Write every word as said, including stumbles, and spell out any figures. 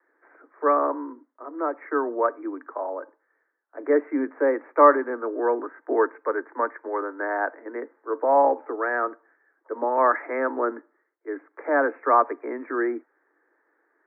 from, I'm not sure what you would call it. I guess you would say it started in the world of sports, but it's much more than that. And it revolves around Damar Hamlin, his catastrophic injury.